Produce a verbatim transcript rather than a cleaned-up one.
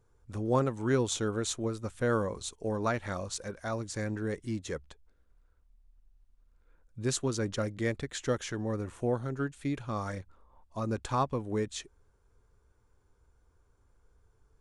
The one of real service was the Pharos, or lighthouse, at Alexandria, Egypt. This was a gigantic structure more than four hundred feet high, on the top of which